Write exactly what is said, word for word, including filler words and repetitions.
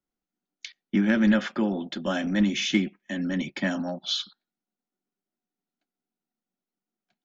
You have enough gold to buy many sheep and many camels.